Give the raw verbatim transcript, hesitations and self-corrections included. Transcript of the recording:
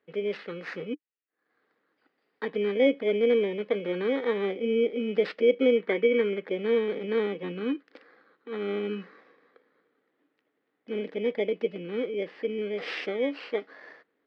சரி. அதனால இப்போ வந்து நம்ம என்ன பண்ணுறோன்னா இந்த ஸ்டேட்மெண்ட் படி நம்மளுக்கு என்ன என்ன ஆகுன்னா நம்மளுக்கு என்ன கிடைக்குதுன்னா எஸ் இன்வெர்ஸ் ஆஃப்